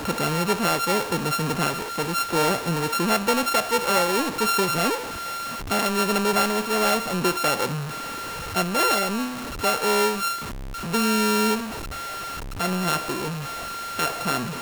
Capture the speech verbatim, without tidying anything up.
Put down your deposit, a missing deposit for the school in which you have been accepted early decision, and you're going to move on with your life and get started. And then there is the unhappy outcome